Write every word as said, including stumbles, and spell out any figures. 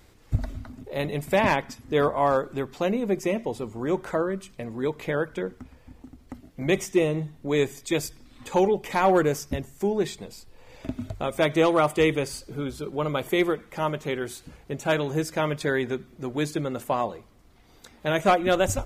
And in fact, there are there are plenty of examples of real courage and real character mixed in with just total cowardice and foolishness. Uh, in fact, Dale Ralph Davis, who's one of my favorite commentators, entitled his commentary, The, the Wisdom and the Folly. And I thought, you know, that's not